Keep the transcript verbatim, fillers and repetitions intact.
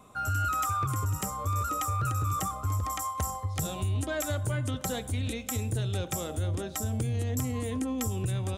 సంబరపడు చకిలి గింతల పరవశమే నేను నవ